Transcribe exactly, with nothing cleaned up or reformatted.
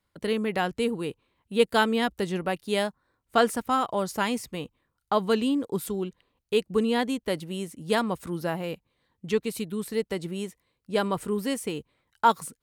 خطرے میں ڈالتے ہوئے یہ کامیاب تجربہ کیا فلسفہ اور سائنس میں اوّلین اصول ایک بنیادی تجویز یا مفروضہ ہے جو کسی دوسرے تجویز یا مفروضے سے اخذ